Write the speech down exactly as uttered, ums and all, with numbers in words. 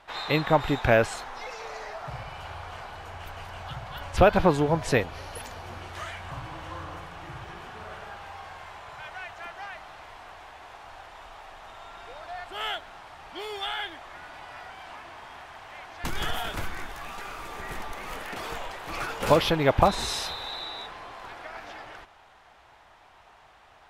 Incomplete Pass. Zweiter Versuch um zehn. Vollständiger Pass.